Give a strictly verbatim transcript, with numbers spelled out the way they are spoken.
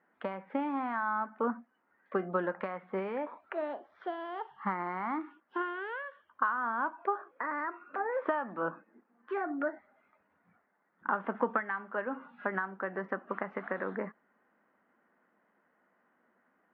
कैसे हैं आप? कुछ बोलो, कैसे कैसे हैं हैं आप आप सब सब। आप सबको प्रणाम करो, प्रणाम कर दो सबको। कैसे करोगे?